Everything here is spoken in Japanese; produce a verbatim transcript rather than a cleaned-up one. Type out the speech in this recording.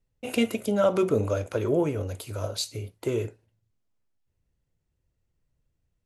定型的な部分がやっぱり多いような気がしていて、